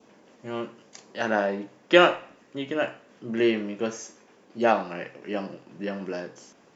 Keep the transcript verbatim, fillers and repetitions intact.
you know ya lah you cannot you cannot blame because young right young young bloods